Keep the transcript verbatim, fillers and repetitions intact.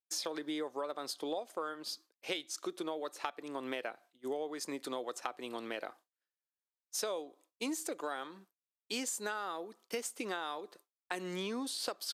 necessarily be of relevance to law firms, hey, it's good to know what's happening on Meta. You always need to know what's happening on Meta. So Instagram is now testing out a new subscription